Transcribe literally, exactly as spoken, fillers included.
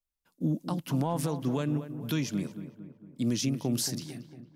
O automóvel do ano dois mil. Imagine como seria.